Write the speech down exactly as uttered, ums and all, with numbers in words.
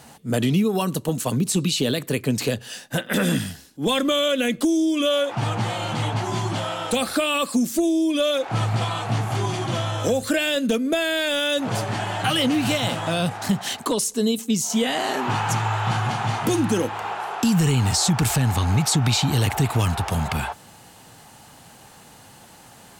Met uw nieuwe warmtepomp van Mitsubishi Electric kunt je... warmen en koelen. Dat gaat goed voelen. Hoog rendement. Allee, nu jij. Uh, kostenefficiënt. Punt erop. Iedereen is superfan van Mitsubishi Electric warmtepompen.